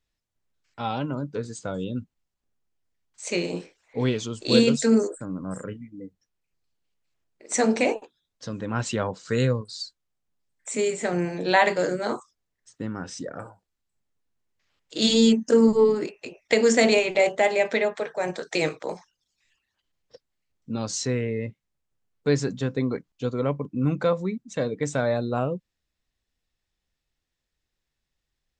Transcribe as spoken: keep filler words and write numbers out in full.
Ah, no, entonces está bien. Sí. Uy, esos ¿Y vuelos tú, son horribles, son qué? son demasiado feos, Sí, son largos, ¿no? es demasiado. ¿Y tú te gustaría ir a Italia, pero por cuánto tiempo? No sé, pues yo tengo, yo tuve la opor- nunca fui, sabes que estaba ahí al lado,